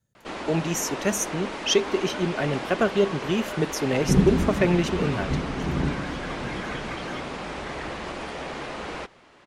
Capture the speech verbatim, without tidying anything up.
Um dies zu testen, schickte ich ihm einen präparierten Brief mit zunächst unverfänglichem Inhalt.